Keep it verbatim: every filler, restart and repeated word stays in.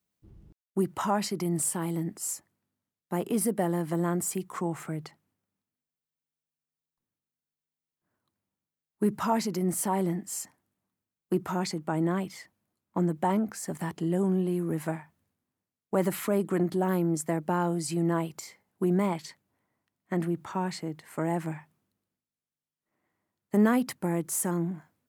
We Parted in Silence by Isabella Valancy Crawford. We parted in silence, we parted by night, on the banks of that lonely river, where the fragrant limes their boughs unite. We met, and we parted forever. The night bird sung,